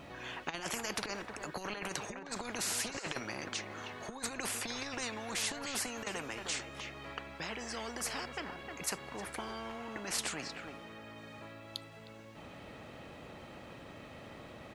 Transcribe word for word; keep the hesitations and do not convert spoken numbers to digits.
And I think that can correlate with who is going to see that image, who is going to feel the emotions of seeing that image. Where does all this happen? It's a profound mystery.